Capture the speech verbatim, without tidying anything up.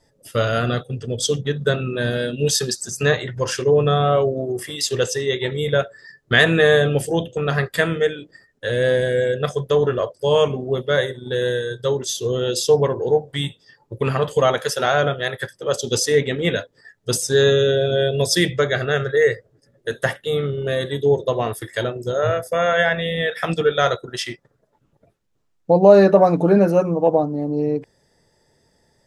فأنا كنت مبسوط جدا. آه، موسم استثنائي لبرشلونة وفي ثلاثية جميلة، مع إن المفروض كنا هنكمل آه، ناخد دوري الأبطال وباقي ال- دوري الس- السوبر الأوروبي، وكنا هندخل على كأس العالم. يعني كانت هتبقى سداسية جميلة، بس آه، نصيب بقى، هنعمل إيه؟ التحكيم آه، ليه دور طبعا في الكلام ده، فيعني الحمد لله على كل شيء. والله طبعا كلنا زعلنا طبعا يعني.